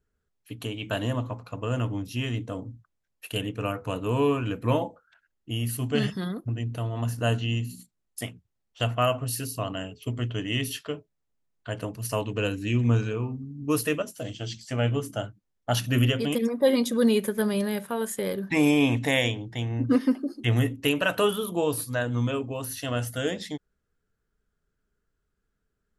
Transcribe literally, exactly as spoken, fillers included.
Fiquei em Ipanema, Copacabana alguns dias, então fiquei ali pelo Arpoador, Leblon, e super Uhum. recomendo. Então é uma cidade, sim, já fala por si só, né? Super turística, cartão postal do Brasil, mas eu gostei bastante, acho que você vai gostar. Acho que deveria E tem conhecer. muita gente bonita também, né? Fala sério. Tem, tem, tem, tem, mui- tem para todos os gostos, né? No meu gosto tinha bastante,